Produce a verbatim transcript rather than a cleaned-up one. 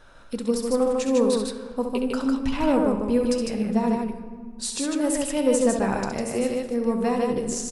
It was full of jewels of incomparable beauty and value, strewn as careless about as if they were valueless.